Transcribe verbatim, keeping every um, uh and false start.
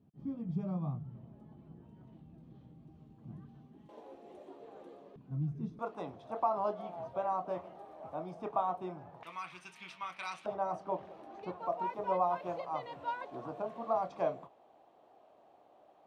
Filip Žerava. Na místě čtvrtým Štěpán Hladík z Benátek. Na místě pátým Tomáš Věcecký už má krásný náskok před Patrikem Novákem a Josefem Kudláčkem.